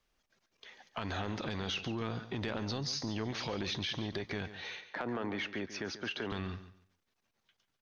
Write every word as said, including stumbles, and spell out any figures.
Anhand einer Spur in der ansonsten jungfräulichen Schneedecke kann man die Spezies bestimmen.